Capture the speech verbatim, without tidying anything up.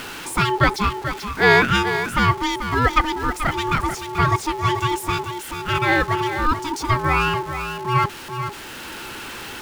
same budget. Uh, and so we thought having booked something that was relatively decent, and uh, when we walked into the room, we were